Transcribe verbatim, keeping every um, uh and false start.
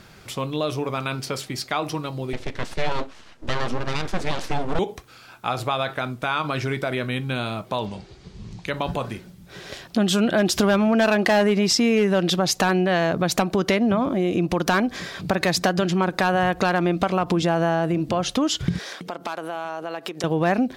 Són les ordenances fiscals, una modificació de les ordenances, i el seu grup es va decantar majoritàriament pel no. Què me'n pot dir? Doncs ens trobem en una arrencada d'inici doncs, bastant, eh, bastant potent, no? I important, perquè ha estat doncs, marcada clarament per la pujada d'impostos per part de, de l'equip de govern.